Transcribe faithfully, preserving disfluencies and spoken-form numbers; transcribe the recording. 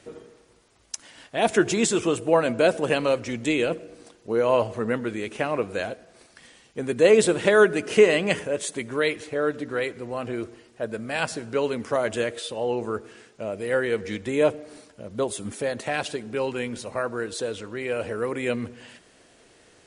After Jesus was born in Bethlehem of Judea, we all remember the account of that, in the days of Herod the king, that's the great Herod the Great, the one who had the massive building projects all over uh, the area of Judea, uh, built some fantastic buildings, the harbor at Caesarea, Herodium,